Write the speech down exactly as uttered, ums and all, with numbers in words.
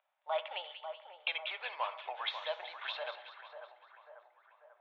Like me. In a given month, over seventy percent of